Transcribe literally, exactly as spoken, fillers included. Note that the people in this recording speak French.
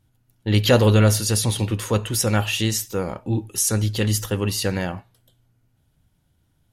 Les cadres de l'association sont toutefois tous anarchistes ou syndicalistes révolutionnaires.